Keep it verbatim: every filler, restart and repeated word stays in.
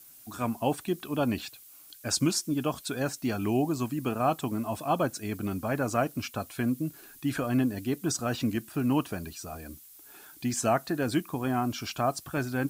Programm aufgibt oder nicht. Es müssten jedoch zuerst Dialoge sowie Beratungen auf Arbeitsebenen beider Seiten stattfinden, die für einen ergebnisreichen Gipfel notwendig seien. Dies sagte der südkoreanische Staatspräsident